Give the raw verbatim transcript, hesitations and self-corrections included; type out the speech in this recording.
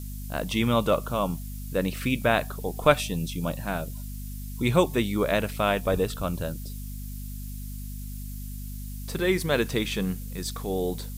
at gmail dot com with any feedback or questions you might have. We hope that you were edified by this content. Today's meditation is called